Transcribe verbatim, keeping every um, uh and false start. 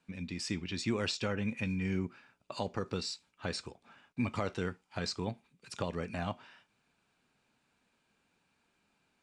in D C, which is you are starting a new all-purpose high school, MacArthur High School, it's called right now.